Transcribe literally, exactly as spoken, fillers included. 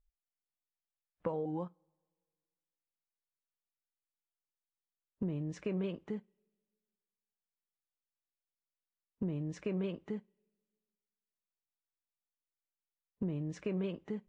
borger, menneskemængde, menneskemængde, menneskemængde,